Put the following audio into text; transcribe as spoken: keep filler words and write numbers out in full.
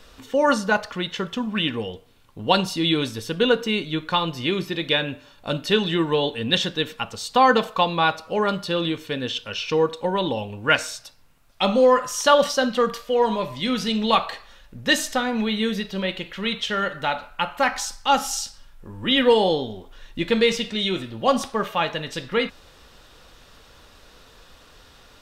Force that creature to reroll. Once you use this ability, you can't use it again until you roll initiative at the start of combat or until you finish a short or a long rest. A more self-centered form of using luck. This time we use it to make a creature that attacks us reroll. You can basically use it once per fight, and it's a great